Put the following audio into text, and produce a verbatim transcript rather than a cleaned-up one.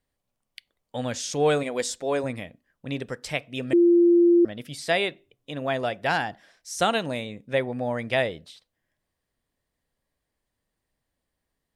almost soiling it, we're spoiling it. We need to protect the American. If you say it in a way like that, suddenly they were more engaged.